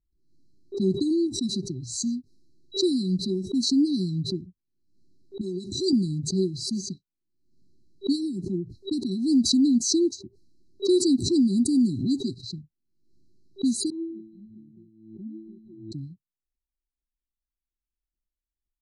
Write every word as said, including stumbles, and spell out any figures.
有的像是走私，这样做或是那样做。有了困难才有思想。第二步要把问题弄清楚，究竟困难在哪一点上。第三